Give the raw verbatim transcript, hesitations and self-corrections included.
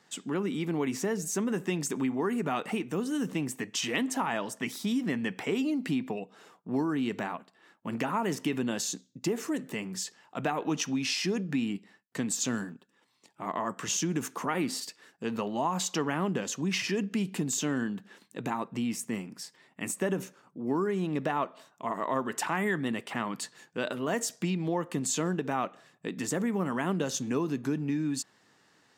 really even what he says, some of the things that we worry about, hey, those are the things the Gentiles, the heathen, the pagan people worry about, when God has given us different things about which we should be concerned. Our, our pursuit of Christ, the lost around us, we should be concerned about these things. Instead of worrying about our, our retirement account, uh, let's be more concerned about, uh, does everyone around us know the good news?